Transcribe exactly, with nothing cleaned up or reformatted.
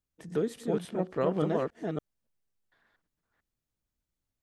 Dois pontos na prova, né? É,